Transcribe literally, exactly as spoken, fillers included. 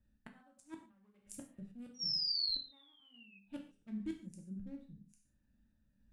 Another time I would accept the filter, but now I am in health and business of importance.